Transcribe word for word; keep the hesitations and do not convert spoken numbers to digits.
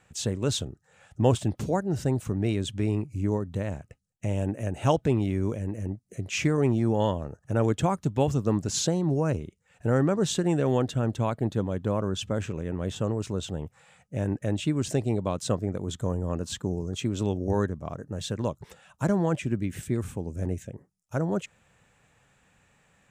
say, listen, the most important thing for me is being your dad and, and helping you and, and, and cheering you on. And I would talk to both of them the same way. And I remember sitting there one time talking to my daughter especially, and my son was listening, and, and she was thinking about something that was going on at school, and she was a little worried about it. And I said, look, I don't want you to be fearful of anything. I don't want you